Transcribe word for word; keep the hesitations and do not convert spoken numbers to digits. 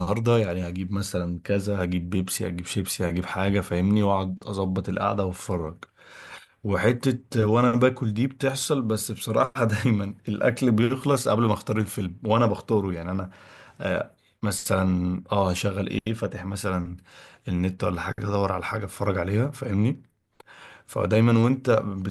النهارده يعني هجيب مثلا كذا، هجيب بيبسي، هجيب شيبسي، هجيب حاجه، فاهمني، واقعد اظبط القعده واتفرج. وحته وانا باكل دي بتحصل، بس بصراحه دايما الاكل بيخلص قبل ما اختار الفيلم، وانا بختاره يعني انا. آه مثلا اه هشغل ايه، فاتح مثلا النت ولا حاجه، ادور على حاجه اتفرج عليها، فاهمني. فدايما وانت